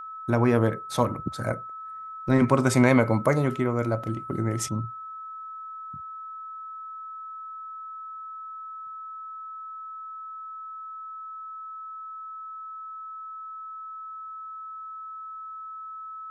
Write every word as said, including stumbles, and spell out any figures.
la voy a ver solo. O sea, no me importa si nadie me acompaña, yo quiero ver la película en el cine.